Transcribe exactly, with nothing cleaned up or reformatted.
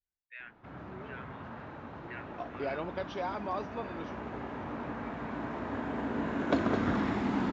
يعني هو ما كانش يا عم اصلا اللي شو...